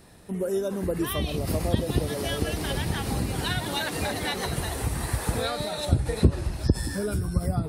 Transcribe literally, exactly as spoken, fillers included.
Mbak Ira nu mbak di famala famala dan famala. Wala nu mbak ya.